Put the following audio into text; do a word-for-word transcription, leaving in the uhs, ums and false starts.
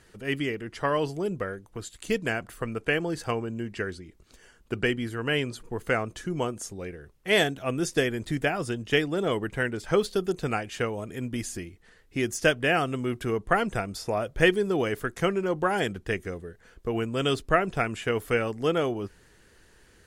Aviator Charles Lindbergh was kidnapped from the family's home in New Jersey. The baby's remains were found two months later. And on this date in two thousand, Jay Leno returned as host of The Tonight Show on N B C. He had stepped down to move to a primetime slot, paving the way for Conan O'Brien to take over. But when Leno's primetime show failed, Leno was